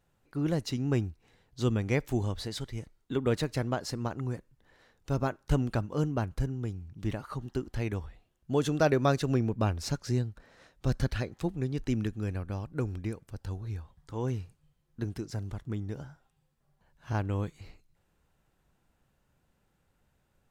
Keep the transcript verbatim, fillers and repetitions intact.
Cứ là chính mình, rồi mảnh ghép phù hợp sẽ xuất hiện. Lúc đó chắc chắn bạn sẽ mãn nguyện. Và bạn thầm cảm ơn bản thân mình vì đã không tự thay đổi. Mỗi chúng ta đều mang trong mình một bản sắc riêng. Và thật hạnh phúc nếu như tìm được người nào đó đồng điệu và thấu hiểu. Thôi, đừng tự dằn vặt mình nữa. Hà Nội.